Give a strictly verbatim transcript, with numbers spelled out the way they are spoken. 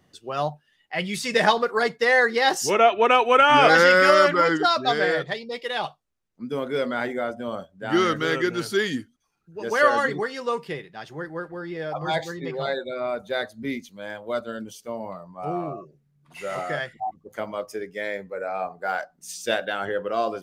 as well. And you see the helmet right there. Yes. What up? What up? What up? Yeah, good? What's up, my yeah. man? How you make it out? I'm doing good, man. How you guys doing? Down good, man. Good, good man. to see you. Well, yes, where sir. are you? Where are you located, Najee? Where, where, where are you? I'm where, actually where you right at uh, Jack's Beach, man. Weathering the storm. Uh, uh, okay. To come up to the game, but um, got sat down here. But all is